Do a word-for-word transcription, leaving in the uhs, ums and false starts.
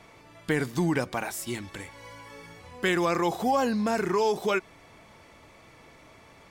perdura para siempre. Pero arrojó al mar Rojo al